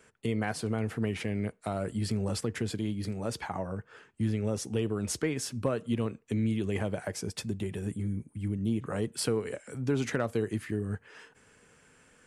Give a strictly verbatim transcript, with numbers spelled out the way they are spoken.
a massive amount of information, uh, using less electricity, using less power, using less labor and space, but you don't immediately have access to the data that you, you would need, right? So there's a trade-off there if you're